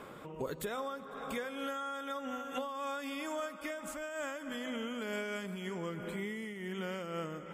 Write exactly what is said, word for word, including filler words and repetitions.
وتوكل على الله وكفى بالله وكيلا.